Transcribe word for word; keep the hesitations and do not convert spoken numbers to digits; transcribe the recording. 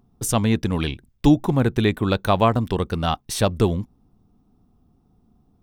സമയത്തിനുള്ളിൽ തൂക്കുമരത്തിലേക്കുള്ള കവാടം തുറക്കുന്ന ശബ്ദവും